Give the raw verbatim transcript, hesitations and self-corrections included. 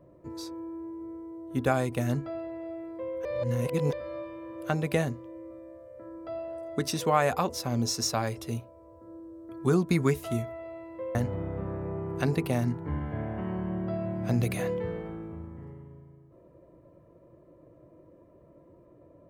You die again, and again, and again. Which is why Alzheimer's Society will be with you again, and again, and again.